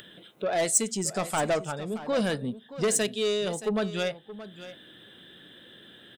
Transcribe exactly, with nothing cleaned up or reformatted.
तो ऐसी चीज का फायदा उठाने में कोई हर्ज नहीं। जैसा कि हुकूमत जो है